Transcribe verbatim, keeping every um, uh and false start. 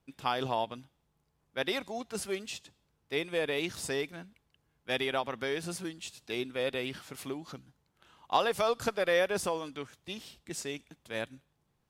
teilhaben. Wer dir Gutes wünscht, den werde ich segnen. Wer dir aber Böses wünscht, den werde ich verfluchen. Alle Völker der Erde sollen durch dich gesegnet werden.